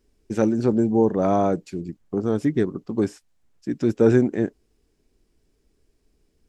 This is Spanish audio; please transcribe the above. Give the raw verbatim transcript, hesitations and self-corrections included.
que salen son es borrachos y cosas así, que de pronto pues, si tú estás en, en-